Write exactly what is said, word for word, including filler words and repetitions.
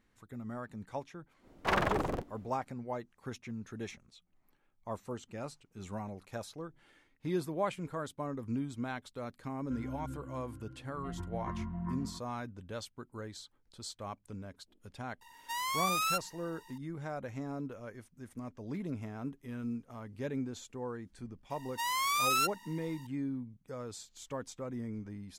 African-American culture are different, our black and white Christian traditions. Our first guest is Ronald Kessler. He is the Washington correspondent of Newsmax dot com and the author of The Terrorist Watch, Inside the Desperate Race to Stop the Next Attack. Ronald Kessler, you had a hand, uh, if if not the leading hand, in uh, getting this story to the public. Uh, what made you uh, start studying the